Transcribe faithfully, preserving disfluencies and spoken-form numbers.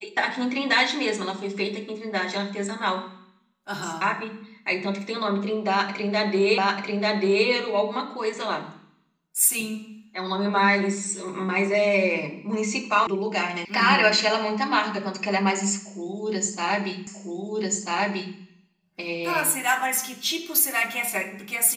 E tá aqui em Trindade mesmo, ela foi feita aqui em Trindade, ela é artesanal, Aham. sabe? Aí tanto que tem o nome Trinda, Trindadeiro, Trindadeiro, alguma coisa lá. Sim. É um nome mais, mais é, municipal do lugar, né? Cara, eu achei ela muito amarga, tanto que ela é mais escura, sabe? Escura, sabe? É... Então, será, mas que tipo será que é essa? Porque assim,